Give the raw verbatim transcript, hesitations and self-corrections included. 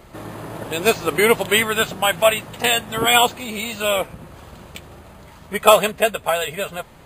And this is a beautiful beaver. This is my buddy Ted Narowski. He's a, we call him Ted the pilot. He doesn't have